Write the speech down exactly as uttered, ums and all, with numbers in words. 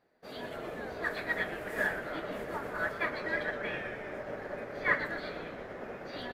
下车的旅客提前做好下车准备。下车时，请